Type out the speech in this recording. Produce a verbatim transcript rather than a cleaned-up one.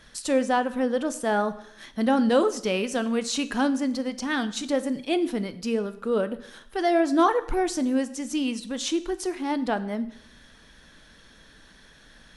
stirs out of her little cell, and on those days on which she comes into the town she does an infinite deal of good, for there is not a person who is diseased but she puts her hand on them,